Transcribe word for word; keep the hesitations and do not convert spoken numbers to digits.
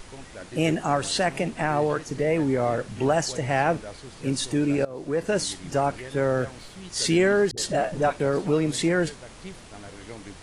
In our second hour today, we are blessed to have in studio with us Doctor Sears, uh, Doctor William Sears,